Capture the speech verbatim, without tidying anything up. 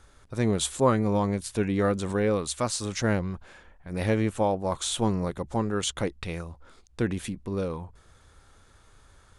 The thing was flying along its thirty yards of rail as fast as a tram, and the heavy fall blocks swung like a ponderous kite tail, thirty feet below.